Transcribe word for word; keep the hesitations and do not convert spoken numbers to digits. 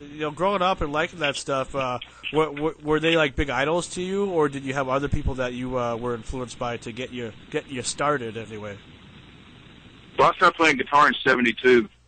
you know, growing up and liking that stuff, uh, were, were they like big idols to you, or did you have other people that you uh, were influenced by to get you get you started anyway? Well, I started playing guitar in seventy-two.